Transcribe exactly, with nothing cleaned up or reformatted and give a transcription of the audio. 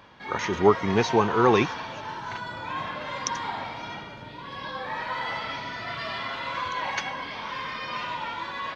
Rush is working this one early.